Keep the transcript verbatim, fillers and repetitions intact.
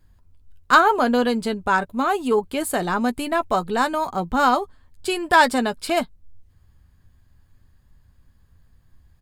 આ મનોરંજન પાર્કમાં યોગ્ય સલામતીના પગલાંનો અભાવ ચિંતાજનક છે.